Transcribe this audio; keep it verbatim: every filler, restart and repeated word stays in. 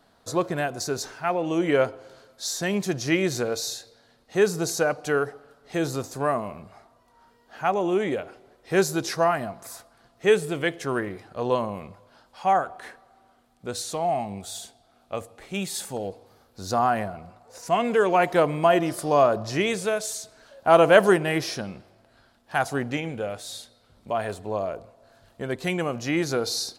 I was looking at that says, hallelujah, sing to Jesus, His the scepter, His the throne. Hallelujah, His the triumph, His the victory alone. Hark, the songs of peaceful Zion. Thunder like a mighty flood. Jesus, out of every nation, hath redeemed us by His blood. In the kingdom of Jesus,